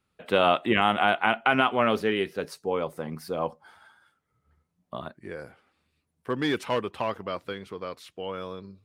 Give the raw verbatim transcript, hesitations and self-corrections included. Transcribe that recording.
uh, you know, I, I, I'm not one of those idiots that spoil things. So, uh, yeah, for me, it's hard to talk about things without spoiling.